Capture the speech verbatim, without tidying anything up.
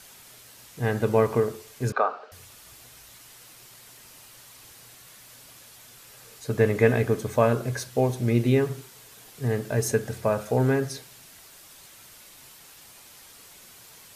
and the marker is gone. So then again I go to File, Export Media, and I set the file format.